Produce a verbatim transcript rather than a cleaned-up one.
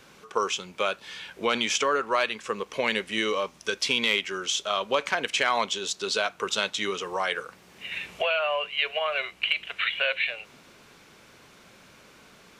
person, but when you started writing from the point of view of the teenagers, uh, what kind of challenges does that present to you as a writer? Well, you want to keep the perception